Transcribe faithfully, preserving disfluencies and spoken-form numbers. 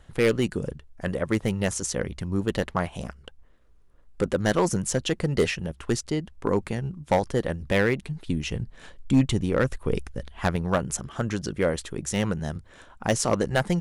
fairly good, and everything necessary to move it at my hand. But the metal's in such a condition of twisted, broken, vaulted, and buried confusion due to the earthquake that, having run some hundreds of yards to examine them, I saw that nothing